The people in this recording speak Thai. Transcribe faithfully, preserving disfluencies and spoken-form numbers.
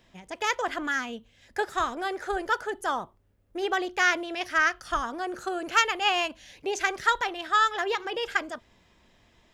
จะแก้ตัวทำไมคือขอเงินคืนก็คือจบมีบริการนี้ไหมคะขอเงินคืนแค่นั้นเองดิฉันเข้าไปในห้องแล้วยังไม่ได้ทันจะ